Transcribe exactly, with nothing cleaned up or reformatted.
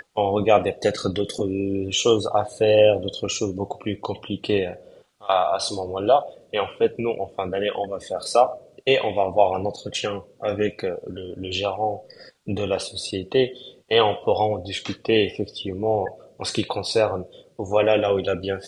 On regarde, il y a peut-être d'autres choses à faire, d'autres choses beaucoup plus compliquées à, à ce moment-là. Et en fait, nous, en fin d'année, on va faire ça et on va avoir un entretien avec euh, le, le gérant de la société et on pourra en discuter effectivement en ce qui concerne, voilà là où il a bien